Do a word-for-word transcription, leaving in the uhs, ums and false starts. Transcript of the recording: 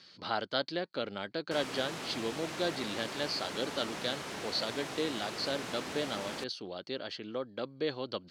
भारतांतल्या कर्नाटक राज्यांत शिवमोग्गा जिल्ह्यांतल्या सागर तालुक्यांत होसागड्डे लागसार डब्बे नांवाचे सुवातेर आशिल्लो डब्बे हो धबधबो.